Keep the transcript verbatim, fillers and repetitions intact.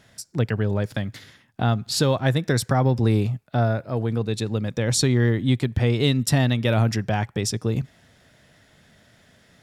like a real life thing. Um, so I think there's probably a, a Wingle digit limit there. So you're, you could pay in ten and get a hundred back basically.